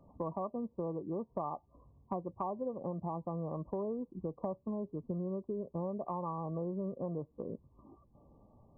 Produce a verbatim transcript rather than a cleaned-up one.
will help ensure that your shop has a positive impact on your employees, your customers, your community, and on our amazing industry.